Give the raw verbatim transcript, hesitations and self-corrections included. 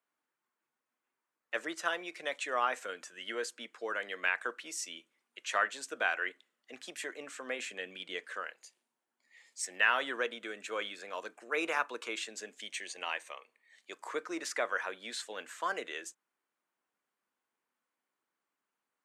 Every time you connect your iPhone to the U S B port on your Mac or P C, it charges the battery and keeps your information and media current. So now you're ready to enjoy using all the great applications and features in iPhone. You'll quickly discover how useful and fun it is